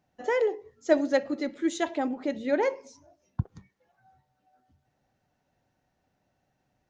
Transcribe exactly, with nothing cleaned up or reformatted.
Ça vous a coûté plus cher qu'un bouquet de violettes?